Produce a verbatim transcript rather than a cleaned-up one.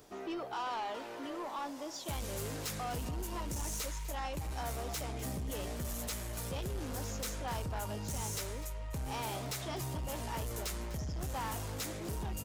If you are new on this channel or you have not subscribed our channel yet, then you must subscribe our channel and press the bell icon so that you do not